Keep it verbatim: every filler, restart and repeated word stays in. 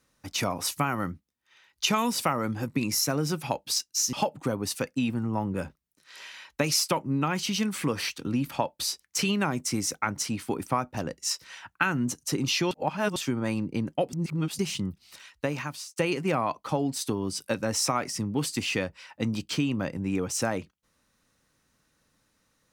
by Charles Faram. Charles Faram have been sellers of hops, hop growers for even longer. They stock nitrogen-flushed leaf hops, T ninety and T forty-five pellets, and to ensure our herbs remain in optimum condition, they have state-of-the-art cold stores at their sites in Worcestershire and Yakima in the U S A.